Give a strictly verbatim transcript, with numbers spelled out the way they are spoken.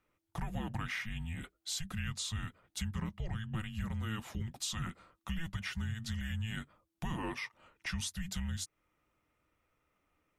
Кровообращение, секреция, температура и барьерная функция, клеточное деление, pH, чувствительность.